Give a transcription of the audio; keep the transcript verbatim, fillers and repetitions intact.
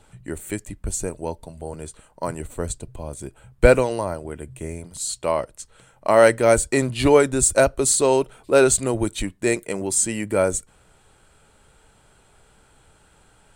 your fifty percent welcome bonus on your first deposit. BetOnline, where the game starts. All right, guys, enjoy this episode. Let us know what you think, and we'll see you guys